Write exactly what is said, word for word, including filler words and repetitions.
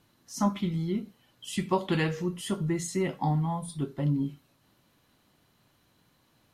sans piliers, supporte la voûte surbaissée en anse de panier.